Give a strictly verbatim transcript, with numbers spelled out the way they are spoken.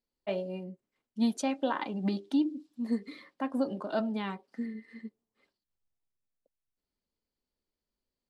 Phải ghi chép lại bí kíp tác dụng của âm nhạc.